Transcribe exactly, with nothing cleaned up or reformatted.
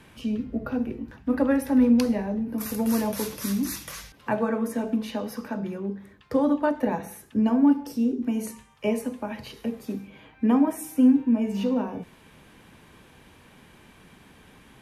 o cabelo. Meu cabelo está meio molhado, então eu vou molhar um pouquinho. Agora você vai pentear o seu cabelo todo pra trás. Não aqui, mas essa parte aqui. Não assim, mas de lado.